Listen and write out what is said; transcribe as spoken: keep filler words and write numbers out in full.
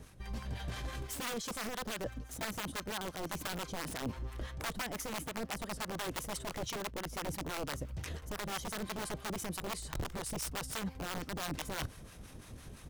შესაძლებლად სპეციალისტური ალყაიდის აღმოჩენასანი. პორტმა ექსპერტებმა პასუხისმგებლობა დაიკისრეს თურქეთში პოლიციის მკვლელობაზე. საქართველოში სამხედრო საფრთხის სამსახურის უფროსის პოსტზე დაამტკიცა.